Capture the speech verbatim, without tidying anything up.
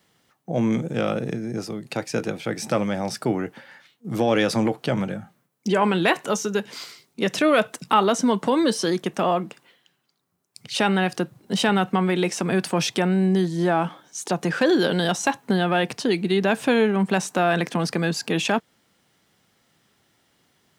Om jag är så kaxig att jag försöker ställa mig i hans skor, vad är det som lockar med det? Ja, men lätt. Alltså det, jag tror att alla som håller på med musik ett tag känner, efter, känner att man vill liksom utforska nya strategier, nya sätt, nya verktyg. Det är ju därför de flesta elektroniska musiker köper.